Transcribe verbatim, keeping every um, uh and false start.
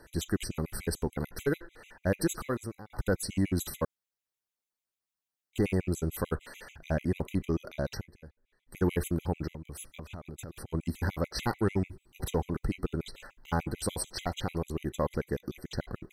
description on Facebook and on Twitter. Uh, Discord is an app that's used for games and for uh, you know people uh, trying to get away from the humdrum of, of having a cell phone. You can have a chat room with one hundred people in it, and there's also chat channels where you talk like a, like a chat room.